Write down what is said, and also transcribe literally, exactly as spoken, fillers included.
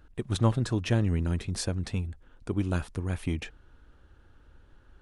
It was not until January nineteen seventeen that we left the refuge.